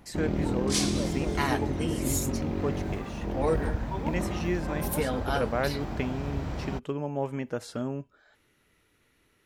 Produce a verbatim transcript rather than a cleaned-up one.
Esse é o episódio duzentos e cinco do podcast. E nesses dias, na estação do trabalho, tem tido toda uma movimentação